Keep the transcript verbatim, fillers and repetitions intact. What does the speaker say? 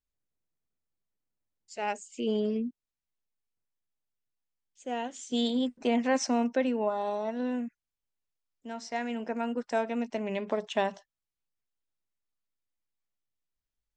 O sea, sí, o sea, sí, tienes razón, pero igual, no sé, a mí nunca me han gustado que me terminen por chat.